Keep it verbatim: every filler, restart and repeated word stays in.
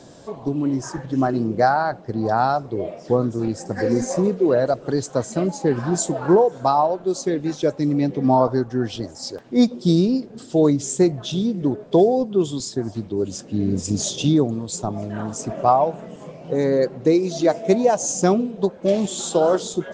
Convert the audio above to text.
do município de Maringá, criado quando estabelecido, era a prestação de serviço global do serviço de atendimento móvel de urgência e que foi cedido todos os servidores que existiam no SAMU municipal eh, desde a criação do consórcio